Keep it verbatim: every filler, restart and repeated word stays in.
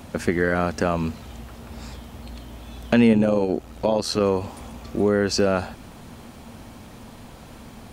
to figure out. Um, I need to know also where's uh,